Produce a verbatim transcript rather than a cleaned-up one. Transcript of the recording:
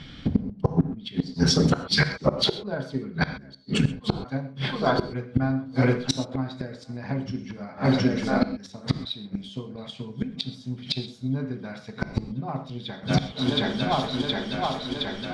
Toplum içerisinde satılacak. Bu dersi öğrenen çocuk zaten bu ders öğretmen, öğretmen satranç dersinde her çocuğa, her çocuğa satranç şeyini sorular sorduğu için sınıf içerisinde de derse katılımını artıracaktır. Artıracaktır, artıracaktır, artıracaktır.